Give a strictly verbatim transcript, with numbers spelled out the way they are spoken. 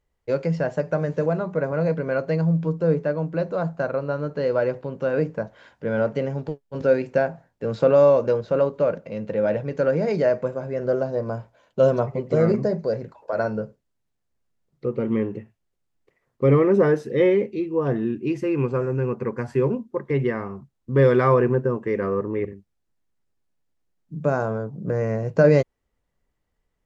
Digo que sea exactamente bueno, pero es bueno que primero tengas un punto de vista completo a estar rondándote de varios puntos de vista. Primero tienes un pu- punto de vista de un solo, de un solo autor entre varias mitologías y ya después vas viendo las demás, los demás Sí, puntos de vista claro, y puedes ir comparando. totalmente. Pero bueno, sabes, Eh, igual, y seguimos hablando en otra ocasión porque ya veo la hora y me tengo que ir a dormir. Va, me, me- está bien.